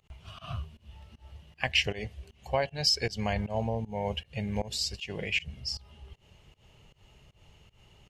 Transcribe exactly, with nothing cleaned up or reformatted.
Actually, quietness is my normal mode in most situations.